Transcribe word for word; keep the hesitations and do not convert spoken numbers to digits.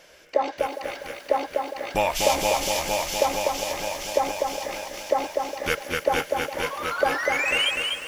Boss.